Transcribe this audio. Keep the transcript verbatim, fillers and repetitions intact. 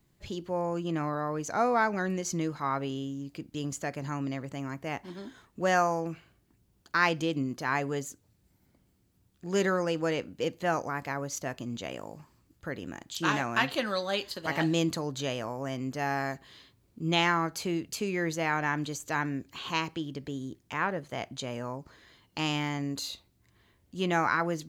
People, you know, are always, oh, I learned this new hobby, being stuck at home and everything like that. Mm-hmm. Well, I didn't. I was literally what it, it felt like I was stuck in jail, pretty much. You I, know, I can relate to that. Like a mental jail. And uh, now, two two years out, I'm just, I'm happy to be out of that jail. And, you know, I was